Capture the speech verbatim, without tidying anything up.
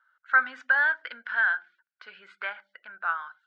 From his birth in Perth to his death in Bath,